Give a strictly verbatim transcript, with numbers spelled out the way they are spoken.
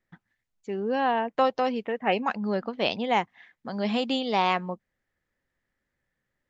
Chứ ờ, tôi tôi thì tôi thấy mọi người có vẻ như là mọi người hay đi làm một